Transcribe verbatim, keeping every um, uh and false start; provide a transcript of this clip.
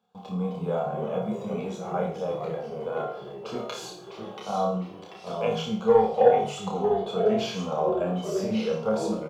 multimedia, and everything is high tech and uh, tricks. Um, to actually go old school, traditional, and see a person